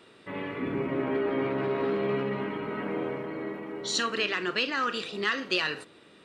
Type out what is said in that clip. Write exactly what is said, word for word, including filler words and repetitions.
Sobre la novela original de Alfonso.